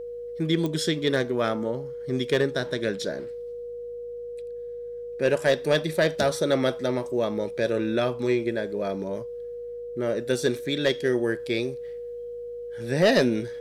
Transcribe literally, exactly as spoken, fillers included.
hindi mo gusto yung ginagawa mo, hindi ka rin tatagal dyan. Pero kahit twenty-five thousand a month lang makuha mo, pero love mo yung ginagawa mo, no, it doesn't feel like you're working, then